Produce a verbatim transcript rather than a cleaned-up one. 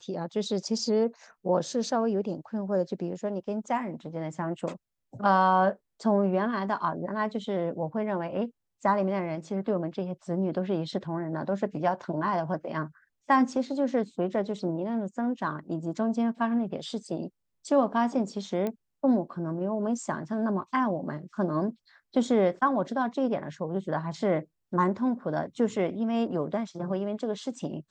题啊，就是其实我是稍微有点困惑的，就比如说你跟家人之间的相处，呃，从原来的啊，原来就是我会认为，诶，家里面的人其实对我们这些子女都是一视同仁的，都是比较疼爱的或怎样。但其实就是随着就是年龄的增长，以及中间发生的一些事情，其实我发现其实父母可能没有我们想象的那么爱我们，可能就是当我知道这一点的时候，我就觉得还是蛮痛苦的，就是因为有一段时间会因为这个事情。